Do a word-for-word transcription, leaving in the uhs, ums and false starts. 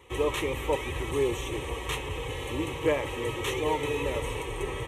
Y'all can't fuck with the real shit. We back, nigga, stronger than ever.